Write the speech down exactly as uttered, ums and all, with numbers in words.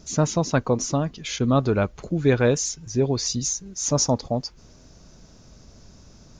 cinq cent cinquante-cinq chemin de la Prouveiresse, zéro six, cinq cent trente